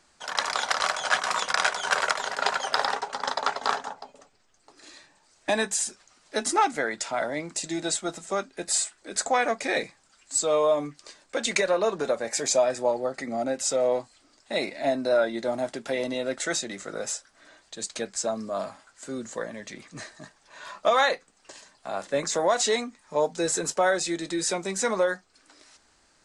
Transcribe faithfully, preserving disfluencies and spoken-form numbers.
And it's it's not very tiring to do this with the foot. It's it's quite okay. So, um, but you get a little bit of exercise while working on it. So, hey, and uh, you don't have to pay any electricity for this. Just get some uh, food for energy. All right. Uh, thanks for watching. Hope this inspires you to do something similar.